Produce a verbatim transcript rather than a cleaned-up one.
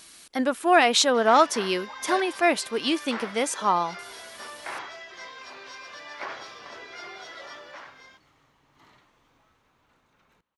And before I show it all to you, tell me first what you think of this haul.